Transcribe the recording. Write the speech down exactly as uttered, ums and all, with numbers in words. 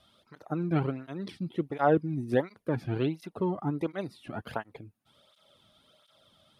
mit anderen Menschen zu bleiben, senkt das Risiko, an Demenz zu erkranken.